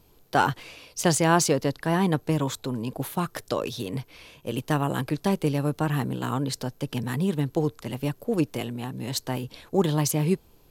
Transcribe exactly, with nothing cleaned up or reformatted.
sellaisia asioita, jotka ei aina perustu niin kuin faktoihin. Eli tavallaan kyllä taiteilija voi parhaimmillaan onnistua tekemään hirveän puhuttelevia kuvitelmia myös tai uudenlaisia hyppyjä.